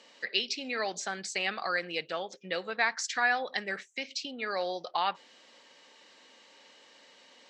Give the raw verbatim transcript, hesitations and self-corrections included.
Their eighteen-year-old son, Sam, are in the adult Novavax trial, and their fifteen-year-old Ob